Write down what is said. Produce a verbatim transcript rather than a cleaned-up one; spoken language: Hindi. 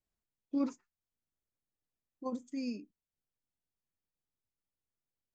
कुर्स, कुर्सी।